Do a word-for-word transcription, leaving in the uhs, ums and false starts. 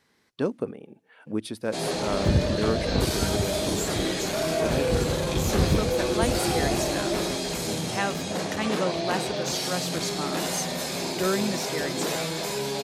dopamine, which is that uh, neurotransmitter. So folks that like scary stuff have kind of a less of a stress response during the scary stuff.